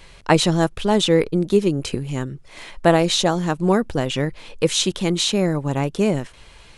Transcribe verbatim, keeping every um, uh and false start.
I shall have pleasure in giving to him, but I shall have more pleasure if she can share what I give.